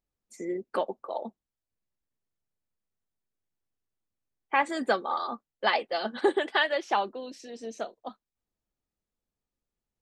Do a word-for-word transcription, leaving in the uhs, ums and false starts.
只狗狗，它是怎么来的？它的小故事是什么？